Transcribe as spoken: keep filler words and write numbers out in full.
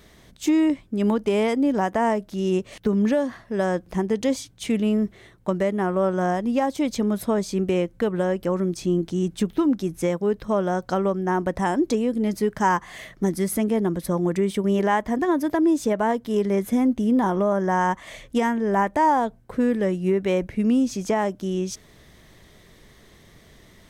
주 니모데 니라다기 둠르 러 탄드르 추링 곰베나로라 니야추 치무초 신베 급러 겨름친기 죽둠기 제고 토러 갈롬남바탄 제유그네주카 먼저 생게 넘버 총어주 중이라 탄당한저 담니 셰바기 레첸디나로라 양라다 쿠르 유베 퓨미 시작이